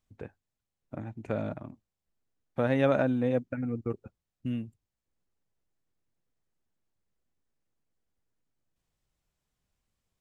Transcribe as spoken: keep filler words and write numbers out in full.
انت انت فهي بقى اللي هي بتعمل الدور ده. مم.